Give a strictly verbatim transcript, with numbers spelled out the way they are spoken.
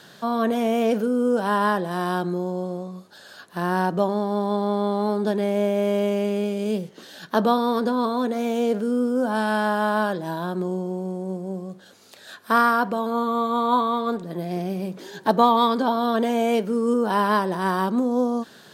Abandonnez-vous à l'amour, abandonnez, abandonnez-vous à l'amour, abandonnez, abandonnez-vous à l'amour.